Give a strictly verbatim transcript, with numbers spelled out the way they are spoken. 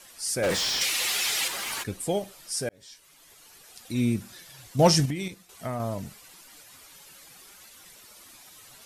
сееш. Какво сееш? И може би а,